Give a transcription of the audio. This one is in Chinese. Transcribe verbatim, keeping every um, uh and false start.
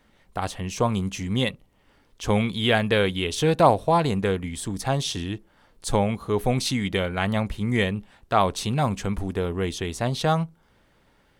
达成双赢局面。从宜兰的野奢到花莲的旅宿餐食，从和风细雨的南洋平原到晴朗淳朴的瑞穗三乡，